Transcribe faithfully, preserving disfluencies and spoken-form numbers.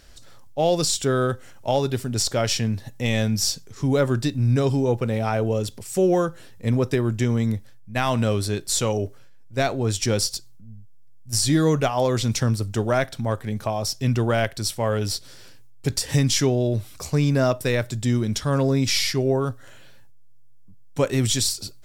all the stir, all the different discussion, and whoever didn't know who OpenAI was before and what they were doing now knows it. So that was just zero dollars in terms of direct marketing costs, indirect as far as potential cleanup they have to do internally, sure. But it was just